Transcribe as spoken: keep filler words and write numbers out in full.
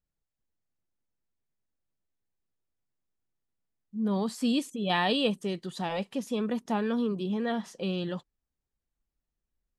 No, sí, sí hay, este, tú sabes que siempre están los indígenas, eh, los